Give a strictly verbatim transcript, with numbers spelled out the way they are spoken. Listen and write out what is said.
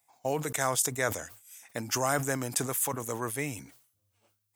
hold the cows together, and drive them into the foot of the ravine.